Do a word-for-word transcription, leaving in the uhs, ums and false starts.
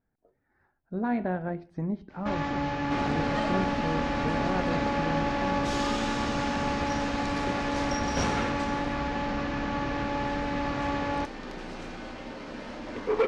Leider reicht sie nicht aus.